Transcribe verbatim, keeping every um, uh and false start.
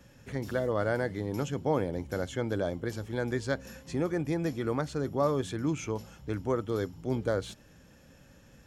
Deja en claro Arana que no se opone a la instalación de la empresa finlandesa, sino que entiende que lo más adecuado es el uso del puerto de Puntas